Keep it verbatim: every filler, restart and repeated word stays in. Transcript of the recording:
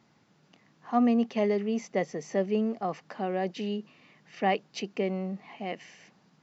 how many calories does a serving of Karaage Fried Chicken have